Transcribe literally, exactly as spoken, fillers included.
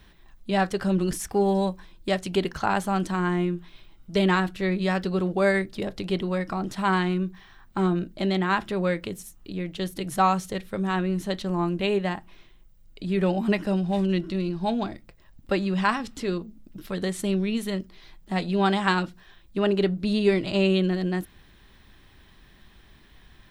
You have to come to school. You have to get to class on time. Then after, you have to go to work. You have to get to work on time. Um, and then after work, it's you're just exhausted from having such a long day that you don't want to come home to doing homework. But you have to for the same reason that you want to have, you want to get a B or an A, and then that's